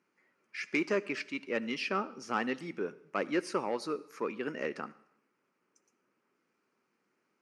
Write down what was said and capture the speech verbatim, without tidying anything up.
Später gesteht er Nisha seine Liebe bei ihr zu Hause vor ihren Eltern.